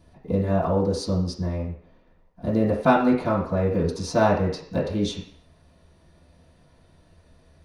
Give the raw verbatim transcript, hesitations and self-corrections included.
in her older son's name, and in a family conclave it was decided that he should